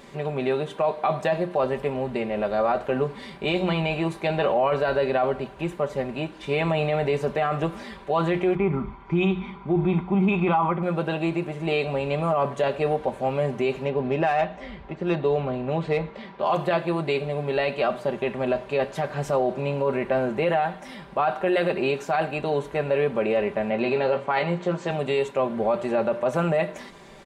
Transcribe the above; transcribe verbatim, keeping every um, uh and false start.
देखने को मिली होगी। स्टॉक अब जाके पॉजिटिव मूव देने लगा। बात कर लूँ एक महीने की, उसके अंदर और ज़्यादा गिरावट इक्कीस परसेंट की। छः महीने में देख सकते हैं आप जो पॉजिटिविटी थी वो बिल्कुल ही गिरावट में बदल गई थी पिछले एक महीने में, और अब जाके वो परफॉर्मेंस देखने को मिला है पिछले दो महीनों से। तो अब जाके वो देखने को मिला है कि अब सर्किट में लग के अच्छा खासा ओपनिंग और रिटर्न दे रहा है। बात कर ले अगर एक साल की तो उसके अंदर भी बढ़िया रिटर्न है। लेकिन अगर फाइनेंशियल से मुझे ये स्टॉक बहुत ही ज़्यादा पसंद है।